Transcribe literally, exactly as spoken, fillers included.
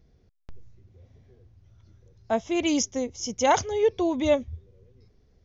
аферисты в сетях на ютубе